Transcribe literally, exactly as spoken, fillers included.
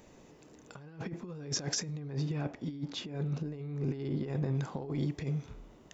Other people with the exact same name as Yap Yi Jian, Ling Li Yan and Ho Yiping.